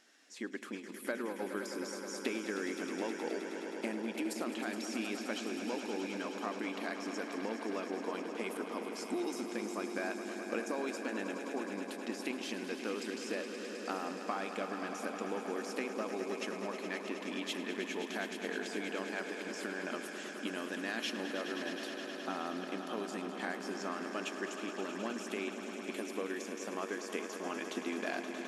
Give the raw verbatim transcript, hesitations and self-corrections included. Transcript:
So you're between federal versus state or even local. And we do sometimes see, especially local, you know, property taxes at the local level going to pay for public schools and things like that. But it's always been an important distinction that those are set um, by governments at the local or state level, which are more connected to each individual taxpayer. So you don't have the concern of, you know, the national government um, imposing taxes on a bunch of rich people in one state because voters in some other states wanted to do that.